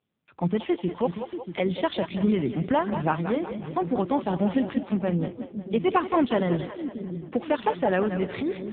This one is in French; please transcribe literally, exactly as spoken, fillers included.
Quand elle fait ses courses, elle cherche à cuisiner des bons plats variés sans pour autant faire gonfler le prix de son panier. Et c'est parfois un challenge. Pour faire face à la hausse des prix,